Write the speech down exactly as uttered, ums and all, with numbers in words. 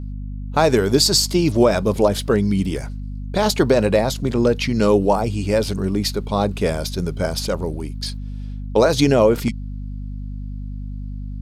Hi there, this is Steve Webb of LifeSpring Media. Pastor Bennett asked me to let you know why he hasn't released a podcast in the past several weeks. Well, as you know, if you